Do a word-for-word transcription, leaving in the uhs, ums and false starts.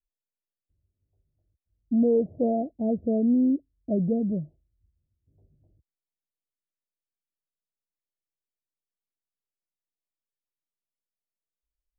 Mo fọ aṣọ ní Ọjọ́bọ̀.